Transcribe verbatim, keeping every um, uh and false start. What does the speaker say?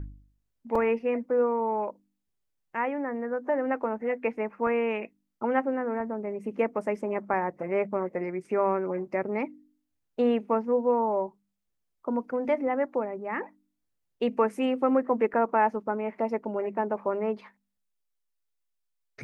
Por ejemplo, hay una anécdota de una conocida que se fue a una zona rural donde ni siquiera pues hay señal para teléfono, televisión o internet. Y pues hubo como que un deslave por allá. Y pues sí, fue muy complicado para su familia estarse comunicando con ella.